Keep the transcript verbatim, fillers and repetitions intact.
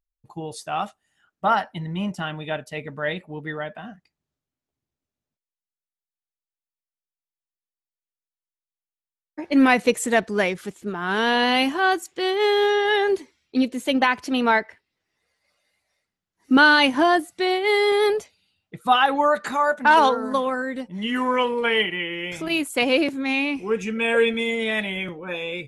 cool stuff. But in the meantime, we got to take a break. We'll be right back. In my Fix It Up life with my husband. And you have to sing back to me, Mark. My husband. If I were a carpenter. Oh, Lord. And you were a lady. Please save me. Would you marry me anyway?